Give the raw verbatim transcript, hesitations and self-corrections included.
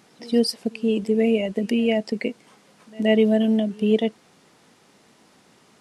ޔޫސުފަކީ ދިވެހި އަދަބިއްޔާތުގެ ދަރިވަރުންނަށް ބީރަ